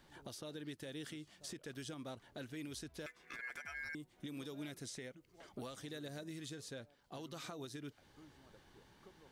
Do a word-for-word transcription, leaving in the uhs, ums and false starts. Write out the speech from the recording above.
الصادر بتاريخ ستة دجنبر ألفين وستة لمدونة السير. وخلال هذه الجلسة أوضح وزير